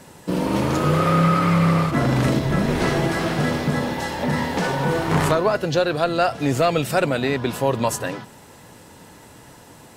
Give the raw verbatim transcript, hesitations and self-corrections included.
صار وقت نجرب هلا نظام الفرمله بالفورد ماستنج.